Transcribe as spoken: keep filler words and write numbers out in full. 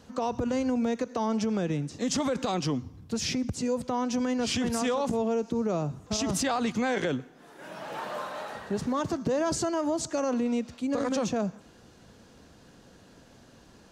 Կապել էին ու մեկը տանջում էր ինձ։ Ինչով էր տանջում։ Դες շիպցիով տանջում էին, ասում էին ասա փողերը տուրա։ Շիպցի ալիքն է եղել։ Ես մարդը դերասանա ոնց կարա լինի, կինոյի մեջ է։